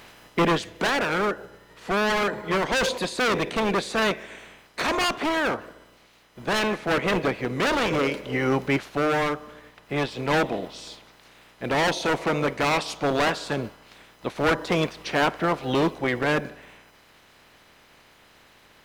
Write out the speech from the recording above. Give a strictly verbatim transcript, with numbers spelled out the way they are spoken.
It is better for your host to say, the king to say, come up here, than for him to humiliate you before his nobles. And also from the gospel lesson, the fourteenth chapter of Luke, we read